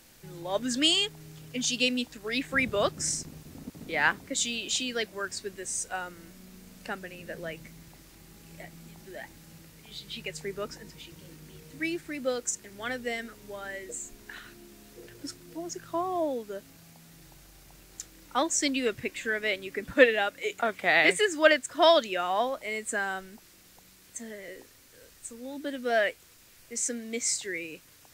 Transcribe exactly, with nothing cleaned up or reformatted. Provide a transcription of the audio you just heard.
loves me, and she gave me three free books. Yeah. Because she, she, like, works with this, um, company that, like, she gets free books, and so she gave me three free books, and one of them was, was what was it called? I'll send you a picture of it, and you can put it up. It, okay. This is what it's called, y'all, and it's, um, it's a, it's a little bit of a, there's some mystery